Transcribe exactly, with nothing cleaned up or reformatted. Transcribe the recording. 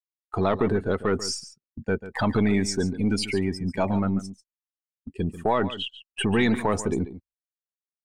collaborative efforts that companies and industries and governments can forge to reinforce that